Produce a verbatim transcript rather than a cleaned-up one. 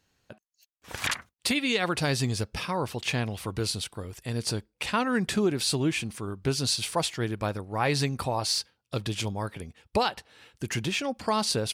T V advertising is a powerful channel for business growth, and it's a counterintuitive solution for businesses frustrated by the rising costs of digital marketing. But the traditional process